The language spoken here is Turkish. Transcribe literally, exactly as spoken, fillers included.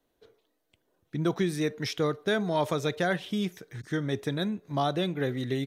bin dokuz yüz yetmiş dörtte muhafazakar Heath hükümetinin maden greviyle